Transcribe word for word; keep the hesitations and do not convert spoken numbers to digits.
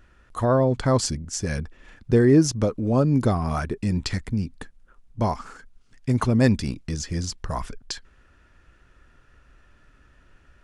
Karl Tausig said, "There is but one God in technique, Bach, and Clementi is his prophet."